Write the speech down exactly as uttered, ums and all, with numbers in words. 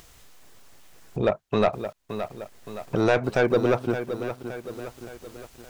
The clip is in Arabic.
لا لا لا لا لا. اللاعب بتاعك ده بيلعب في